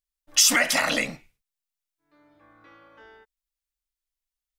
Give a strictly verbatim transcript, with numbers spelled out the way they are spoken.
Schmetterling!